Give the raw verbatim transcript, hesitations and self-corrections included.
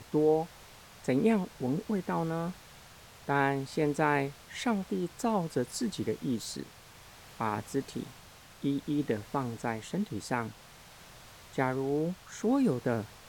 多，怎样闻味道呢？但现在上帝照着自己的意思，把肢体一一的放在身体上。假如所有的